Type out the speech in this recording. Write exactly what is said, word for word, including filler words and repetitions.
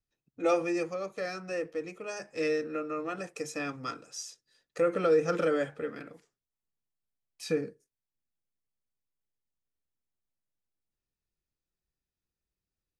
Los videojuegos que hagan de películas, eh, lo normal es que sean malas. Creo que lo dije al revés primero. Sí.